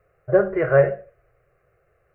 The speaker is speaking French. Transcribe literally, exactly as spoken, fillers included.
d'intérêt